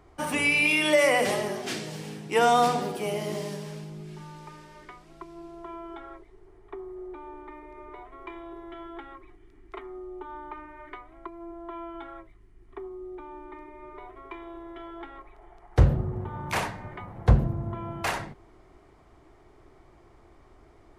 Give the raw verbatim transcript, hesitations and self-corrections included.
Feeling young again.